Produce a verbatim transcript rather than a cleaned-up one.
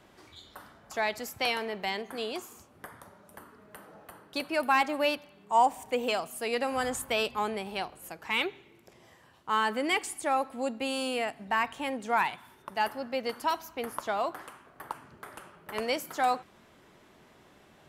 Try to stay on the bent knees. Keep your body weight off the heels, so you don't want to stay on the heels, okay? Uh, the next stroke would be backhand drive. That would be the top spin stroke. And this stroke,